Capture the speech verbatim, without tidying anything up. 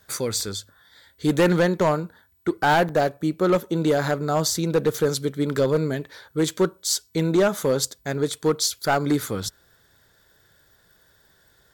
forces. He then went on to add that people of India have now seen the difference between government which puts India first and which puts family first.